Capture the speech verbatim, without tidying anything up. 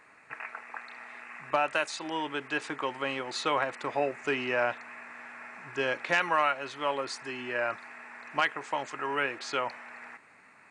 but that's a little bit difficult when you also have to hold the uh, the camera as well as the uh, microphone for the rig. So